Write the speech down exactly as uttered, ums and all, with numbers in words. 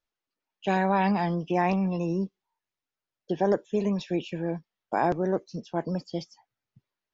Jiawang and Jiang Li develop feelings for each other, but are reluctant to admit it.